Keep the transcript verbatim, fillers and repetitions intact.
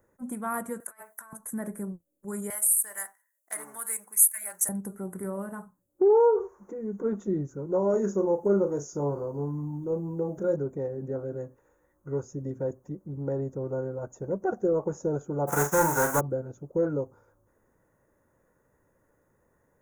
vario tra i partner che vuoi essere e il modo in cui stai agendo proprio ora? Uh, che preciso. No, io sono quello che sono, non, non- non credo che di avere grossi difetti in merito a una relazione. A parte una questione sulla presenza, va bene, su quello